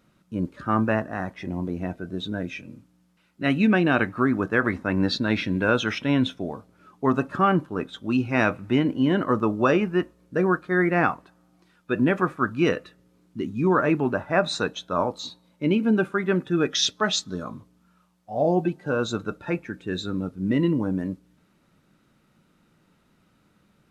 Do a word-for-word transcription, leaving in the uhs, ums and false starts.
in combat action on behalf of this nation. Now, you may not agree with everything this nation does or stands for, or the conflicts we have been in, or the way that they were carried out. But never forget that you are able to have such thoughts, and even the freedom to express them, all because of the patriotism of men and women